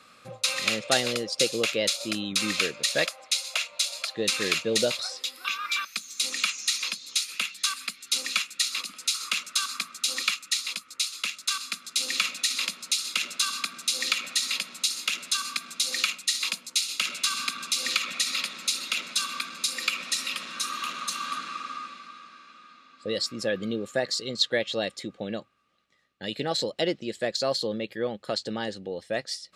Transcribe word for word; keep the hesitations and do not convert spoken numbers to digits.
And finally, let's take a look at the reverb effect. It's good for build-ups. So yes, these are the new effects in Scratch Live two point oh. Now you can also edit the effects also and make your own customizable effects.